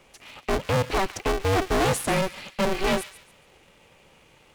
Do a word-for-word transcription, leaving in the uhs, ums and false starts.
an impact and be a blessing in his